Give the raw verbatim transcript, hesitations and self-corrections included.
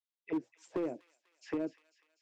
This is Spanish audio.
el SEAT. SEAT